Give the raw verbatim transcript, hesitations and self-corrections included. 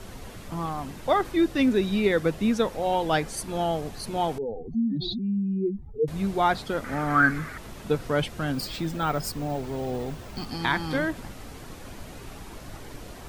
Um, or a few things a year, but these are all like small, small roles. Mm-hmm. And she, if you watched her on The Fresh Prince, she's not a small role Mm-mm. actor.